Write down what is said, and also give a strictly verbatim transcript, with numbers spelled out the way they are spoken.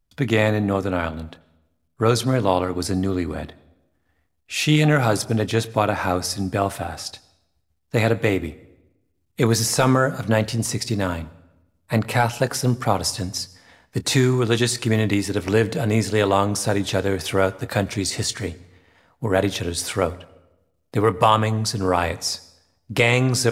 began in Northern Ireland. Rosemary Lawler was a newlywed. She and her husband had just bought a house in Belfast. They had a baby. It was the summer of nineteen sixty-nine, and Catholics and Protestants, the two religious communities that have lived uneasily alongside each other throughout the country's history, were at each other's throat. There were bombings and riots. Gangs of